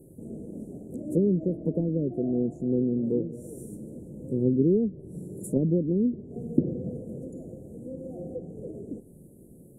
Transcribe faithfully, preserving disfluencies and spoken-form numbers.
В целом сейчас показательный очень момент был в игре. Свободный.